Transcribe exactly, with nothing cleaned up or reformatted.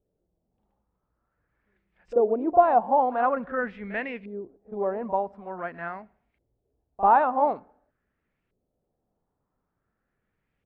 So when you buy a home, and I would encourage you, many of you who are in Baltimore right now, buy a home.